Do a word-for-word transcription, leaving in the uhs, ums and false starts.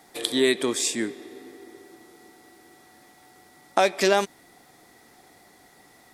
qui est aux cieux. Acclame